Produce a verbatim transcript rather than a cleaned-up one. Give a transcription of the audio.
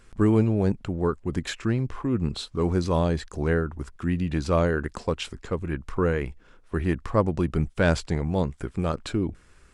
Bruin went to work with extreme prudence, though his eyes glared with greedy desire to clutch the coveted prey, for he had probably been fasting a month, if not two.